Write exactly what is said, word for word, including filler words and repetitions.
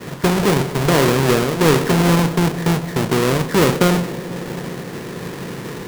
中共情报人员为中央支持取得这三